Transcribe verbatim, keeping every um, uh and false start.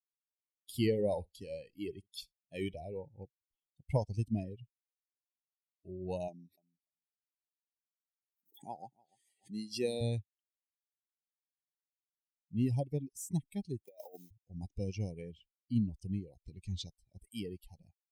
Kira och eh, Erik är ju där och, och har pratat lite med er. Och um, ja, ni eh, ni hade väl snackat lite om, om att börja röra er inåt och neråt, eller kanske att, att Erik hade